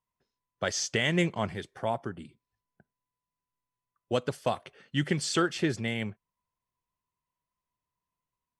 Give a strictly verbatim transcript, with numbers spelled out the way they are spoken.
by standing on his property. What the fuck? You can search his name